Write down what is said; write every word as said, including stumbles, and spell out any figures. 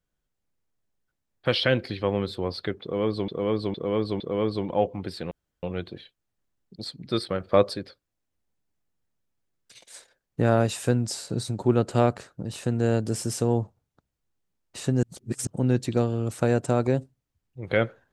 Verständlich, warum es sowas gibt, aber so, aber so, aber so, aber so auch ein bisschen unnötig. Das, das ist mein Fazit. Ja, ich finde, es ist ein cooler Tag. Ich finde, das ist so, ich finde, es sind unnötigere Feiertage. Okay.